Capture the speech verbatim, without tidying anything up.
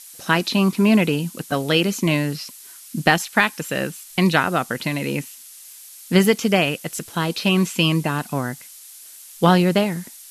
Supply Chain Community with the latest news, best practices, and job opportunities. Visit today at supply chain scene dot org. While you're there,